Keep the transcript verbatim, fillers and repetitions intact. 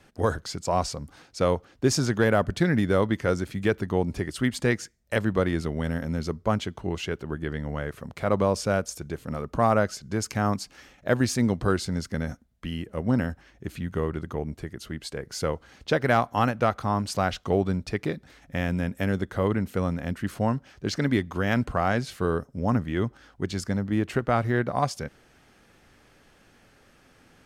works. It's awesome. So this is a great opportunity though, because if you get the golden ticket sweepstakes, everybody is a winner. And there's a bunch of cool shit that we're giving away, from kettlebell sets to different other products, to discounts. Every single person is going to be a winner if you go to the golden ticket sweepstakes. So check it out, onnit.com slash golden ticket, and then enter the code and fill in the entry form. There's going to be a grand prize for one of you, which is going to be a trip out here to Austin.